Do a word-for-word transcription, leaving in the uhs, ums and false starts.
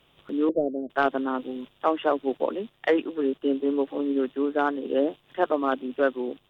အမျိုးဘာသာသာသနာကိုတောင်းလျှောက်ဖို့ပေါ့လေအဲ့ဒီဥပဒေတင်သွင်းဖို့ဘုန်းကြီးတို့ကြိုးစားနေတယ်ထပ်ပမာဒီအတွက်ကို